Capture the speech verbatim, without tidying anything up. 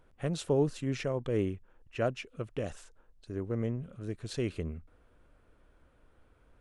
Henceforth you shall be judge of death to the women of the Kosekin.